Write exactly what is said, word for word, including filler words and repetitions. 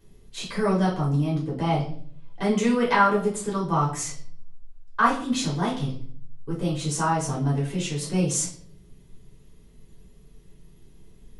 She curled up on the end of the bed and drew it out of its little box. "I think she'll like it," with anxious eyes on Mother Fisher's face.